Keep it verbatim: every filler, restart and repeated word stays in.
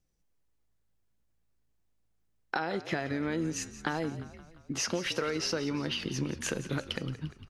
Ai, cara, mas. Ai, desconstrói isso aí, o machismo, etcétera. Aquela.